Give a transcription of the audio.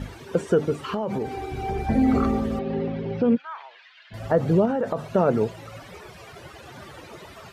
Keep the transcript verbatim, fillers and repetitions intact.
قصة أصحابه، صنعوا أدوار أبطاله.